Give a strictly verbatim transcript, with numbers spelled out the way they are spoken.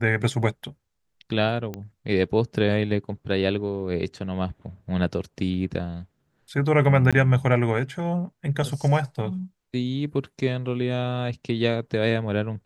de presupuesto. Claro, po. Y de postre ahí le compráis algo hecho nomás, po. Una tortita. ¿Sí tú recomendarías mejor algo hecho en casos como estos? Sí, porque en realidad es que ya te vaya a demorar un